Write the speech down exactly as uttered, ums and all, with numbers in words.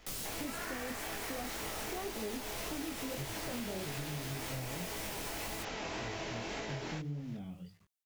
His face flushed slightly and his lips trembled.